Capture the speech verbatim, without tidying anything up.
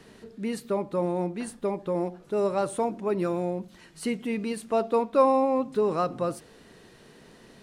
Bis tonton, bis tonton, t'auras son pognon. Si tu bises pas tonton, t'auras pas...